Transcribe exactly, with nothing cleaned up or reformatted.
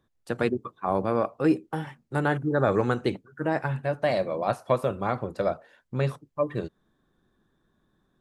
จะไปดูกับเขาแบบว่าเอ้ยอ่ะนานๆทีเราแบบโรแมนติกก็ได้อ่ะแล้วแต่แบบว่าเพราะส่วนมากผมจะแบบไม่ค่อยเข้าถึง